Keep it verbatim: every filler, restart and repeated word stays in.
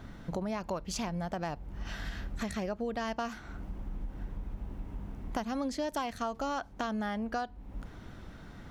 กูไม่อยากโกรธพี่แชมป์นะแต่แบบใครๆก็พูดได้ปะแต่ถ้ามึงเชื่อใจเขาก็ตามนั้นก็